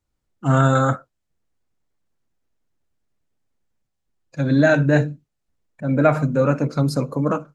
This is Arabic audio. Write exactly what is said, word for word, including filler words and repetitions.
آه. طب اللاعب ده كان بيلعب في الدوريات الخمسة الكبرى.